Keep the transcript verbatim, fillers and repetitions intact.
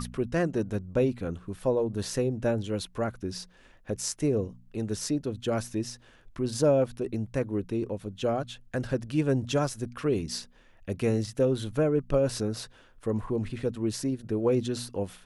pretended that Bacon, who followed the same dangerous practice, had still, in the seat of justice, preserved the integrity of a judge and had given just decrees against those very persons from whom he had received the wages of